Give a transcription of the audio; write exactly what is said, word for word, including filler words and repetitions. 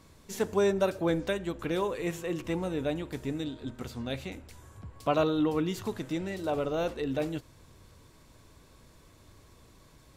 se pueden dar cuenta, yo creo, es el tema de daño que tiene el, el personaje. Para el obelisco que tiene, la verdad, el daño